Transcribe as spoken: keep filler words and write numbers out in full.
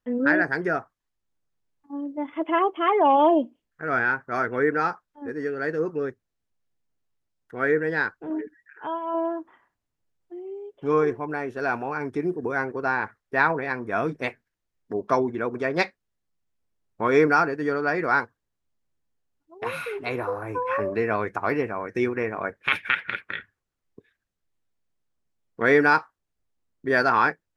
Thái Ừ. là thắng chưa? Thái thái thái rồi. Thái rồi hả? Rồi ngồi im đó, Ừ. để tôi lấy tôi ướp ngươi. Ngồi im đấy nha. Ừ. Ờ, Ngươi hôm nay sẽ là món ăn chính của bữa ăn của ta. Cháo để ăn dở ẹt, bồ câu gì đâu mà dai nhắc. Ngồi im đó để tôi vô đó lấy đồ ăn. À, đây rồi, hành đây rồi, tỏi đây rồi, tiêu đây rồi. Ngồi im đó. Bây giờ ta hỏi,